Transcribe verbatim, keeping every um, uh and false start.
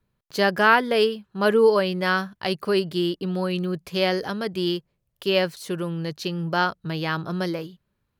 ꯖꯒꯥ ꯂꯩ, ꯃꯔꯨꯑꯣꯏꯅ ꯑꯩꯈꯣꯏꯒꯤ ꯏꯃꯣꯏꯅꯨꯊꯦꯜ ꯑꯃꯗꯤ ꯀꯦꯚ ꯁꯨꯔꯨꯡꯅꯆꯤꯡꯕ ꯃꯌꯥꯝ ꯑꯃ ꯂꯩ꯫